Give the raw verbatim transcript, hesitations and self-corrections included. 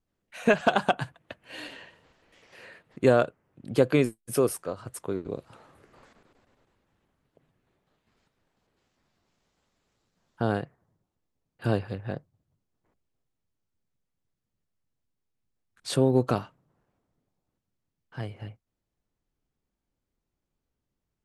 いや、逆にそうですか、初恋は。はい。はいはいはい。小ごか。はいはい。